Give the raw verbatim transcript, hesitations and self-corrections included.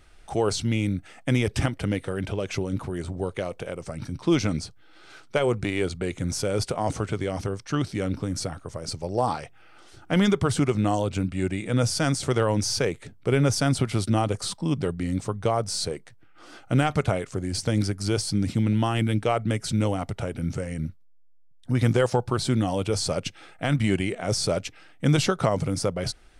course, mean any attempt to make our intellectual inquiries work out to edifying conclusions. That would be, as Bacon says, to offer to the author of truth the unclean sacrifice of a lie. I mean the pursuit of knowledge and beauty in a sense for their own sake, but in a sense which does not exclude their being for God's sake. An appetite for these things exists in the human mind, and God makes no appetite in vain. We can therefore pursue knowledge as such, and beauty as such, in the sure confidence that by